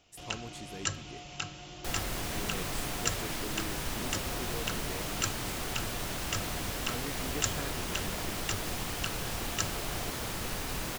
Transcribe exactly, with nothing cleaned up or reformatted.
هام و چیزای دیگه. همین دیگه شد